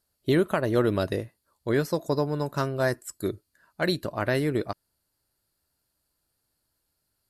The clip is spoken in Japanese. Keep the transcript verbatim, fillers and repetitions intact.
昼から夜まで、およそ子供の考えつく、ありとあらゆる